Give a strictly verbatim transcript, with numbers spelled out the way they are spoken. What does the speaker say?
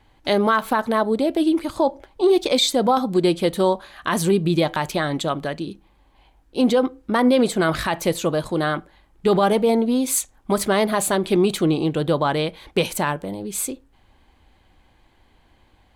موفق نبوده بگیم که خب این یک اشتباه بوده که تو از روی بی‌دقتی انجام دادی. اینجا من نمیتونم خطت رو بخونم، دوباره بنویس، مطمئن هستم که میتونی این رو دوباره بهتر بنویسی.